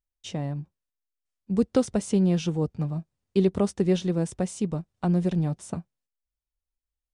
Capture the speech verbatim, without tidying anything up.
чаем. Будь то спасение животного или просто вежливое спасибо, оно вернется.